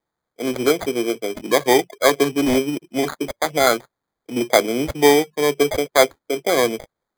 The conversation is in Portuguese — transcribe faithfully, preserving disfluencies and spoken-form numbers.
energia fotossintética da Roku é autor do livro Músculos Carnados, publicado em Lisboa pelo autor com quatrocentos e setenta anos.